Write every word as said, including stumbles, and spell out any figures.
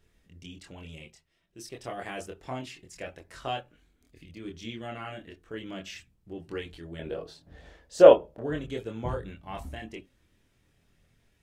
D twenty-eight. This guitar has the punch, it's got the cut. If you do a G run on it, it pretty much will break your windows. So we're going to give the Martin authentic